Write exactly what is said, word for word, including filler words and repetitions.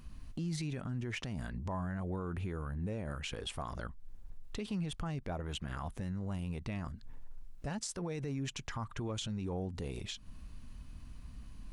"Easy to understand, barring a word here and there," says Father, taking his pipe out of his mouth and laying it down. "That's the way they used to talk to us in the old days."